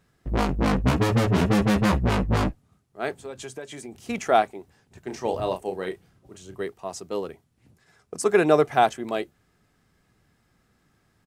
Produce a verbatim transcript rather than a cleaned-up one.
Right? So that's just that's using key tracking to control L F O rate, which is a great possibility. Let's look at another patch we might